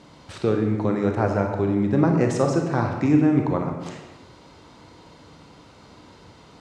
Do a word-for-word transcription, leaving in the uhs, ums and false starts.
گفتاری میکنه یا تذکری میده من احساس تحقیر نمیکنم.